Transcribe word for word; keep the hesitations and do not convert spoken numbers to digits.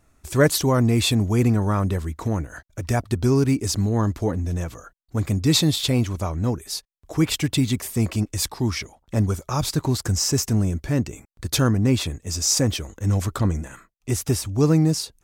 threats to our nation waiting around every corner, adaptability is more important than ever. When conditions change without notice, quick strategic thinking is crucial. And with obstacles consistently impending, determination is essential in overcoming them. It's this willingness,